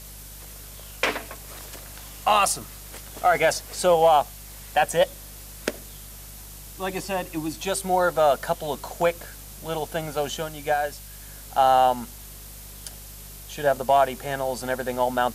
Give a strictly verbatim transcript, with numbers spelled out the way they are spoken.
Awesome. All right, guys, so uh, that's it. Like I said, it was just more of a couple of quick little things I was showing you guys. Um, should have the body panels and everything all mounted